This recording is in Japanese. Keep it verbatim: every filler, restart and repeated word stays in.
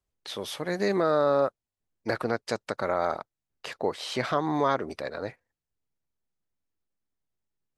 そう、それでまあ、亡くなっちゃったから、結構批判もあるみたいだね。